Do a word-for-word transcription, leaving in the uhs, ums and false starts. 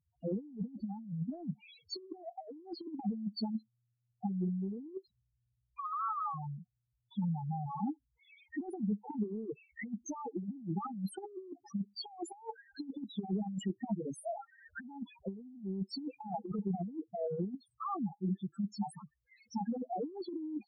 얼굴이 좋아하는데 친구 얼마씩 받았죠? 얼굴 잘 나와요. 그래서 무칼이 글자 이름이랑 소리를 붙여서 함께 기억하면 좋다고 그랬어요. 그냥 H, 아, 이거보다는 H, 아, 이렇게 붙여서. 자, 그럼 H는